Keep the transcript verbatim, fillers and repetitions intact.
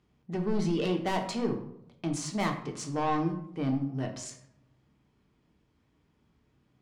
The woozy ate that too, and smacked its long, thin lips.